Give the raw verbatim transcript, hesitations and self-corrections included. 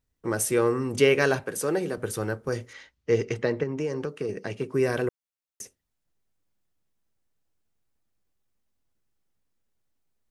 Información llega a las personas y la persona pues eh, está entendiendo que hay que cuidar a los...